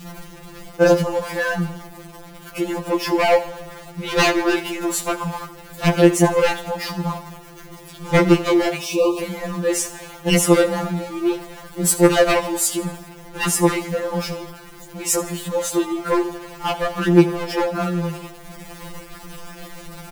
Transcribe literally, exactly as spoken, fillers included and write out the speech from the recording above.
Vezmu novinám, keď ju počúval, bývajú veľký rozpakom a predsa ho rád počúval. Veľmi veľa vyšiel ke nebes, nezvolená nimi, usporiadal hostinu pre svojich veľmožov, vysokých dôstojníkov a paplných mužov na ľudí.